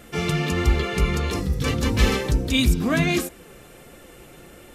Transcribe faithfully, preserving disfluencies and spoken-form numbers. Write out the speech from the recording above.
It's grace.